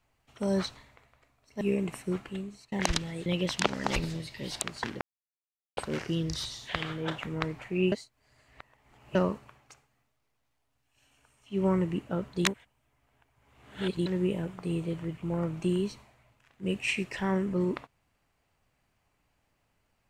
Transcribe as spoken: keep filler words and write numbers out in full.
because it's like here in the Philippines, it's kind of night. And I guess morning, as you guys can see, the Philippines and major more trees. So if you want to be updated, if you want to be updated with more of these, make sure you comment below.